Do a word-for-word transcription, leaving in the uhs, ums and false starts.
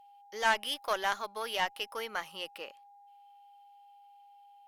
লাগি কলা হব ইয়াকে কৈ মাহীয়েকে